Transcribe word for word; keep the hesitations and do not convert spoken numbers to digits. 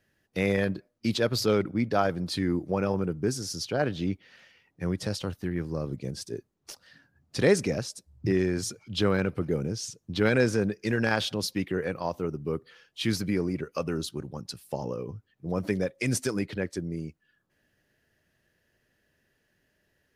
And each episode, we dive into one element of business and strategy, and we test our theory of love against it. Today's guest is Joanna Pagonis. Joanna is an international speaker and author of the book, Choose to Be a Leader Others Would Want to Follow. And one thing that instantly connected me